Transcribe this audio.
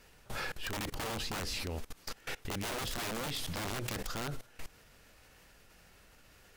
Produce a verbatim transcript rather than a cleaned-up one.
sur les prononciations. Eh bien, on se laisse dans un quatrain